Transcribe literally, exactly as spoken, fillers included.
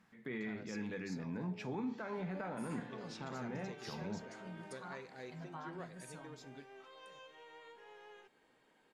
백 배의 열매를 맺는 좋은 땅에 해당하는 사람의 경우